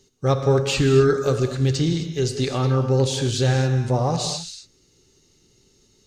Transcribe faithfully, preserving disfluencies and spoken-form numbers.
Rapporteur of the committee is the Honourable Suzanne Vos.